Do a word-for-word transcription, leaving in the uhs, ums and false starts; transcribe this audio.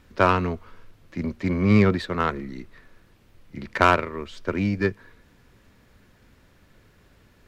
Lontano tintinnio di sonagli, il carro stride